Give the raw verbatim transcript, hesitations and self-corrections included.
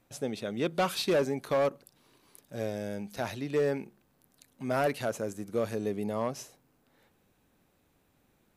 نمیشم. یه بخشی از این کار تحلیل مرگ هست از دیدگاه لویناس